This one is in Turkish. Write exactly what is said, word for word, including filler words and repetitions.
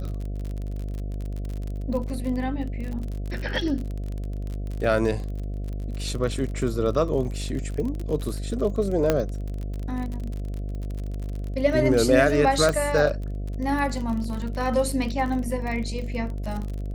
dokuz bin lira mı yapıyor? Yani kişi başı üç yüz liradan on kişi üç bin, otuz kişi dokuz bin, evet. Aynen. Bilemedim. Bilmiyorum, şimdi eğer yetmezse... başka ne harcamamız olacak? Daha doğrusu mekanın bize vereceği fiyatta.